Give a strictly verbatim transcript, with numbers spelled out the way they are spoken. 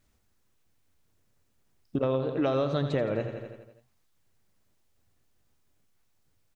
Los, los dos son chéveres.